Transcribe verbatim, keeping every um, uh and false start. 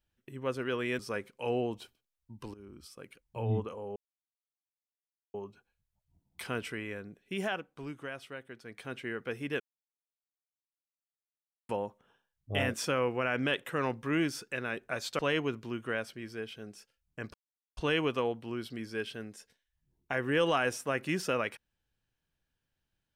he wasn't really into like old blues, like old, mm. old, old country. And he had bluegrass records and country, but he didn't. Right. And so when I met Colonel Bruce and I, I started to play with bluegrass musicians and play with old blues musicians, I realized, like you said, like